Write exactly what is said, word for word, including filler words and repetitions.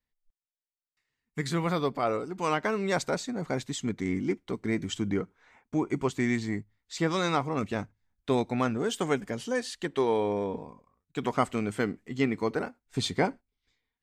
Δεν ξέρω πώς θα το πάρω. Λοιπόν, να κάνουμε μια στάση, να ευχαριστήσουμε τη Leap, το Creative Studio, που υποστηρίζει σχεδόν ένα χρόνο πια το Command ο ες, το Vertical Slice και το, και το Halftone εφ εμ γενικότερα, φυσικά.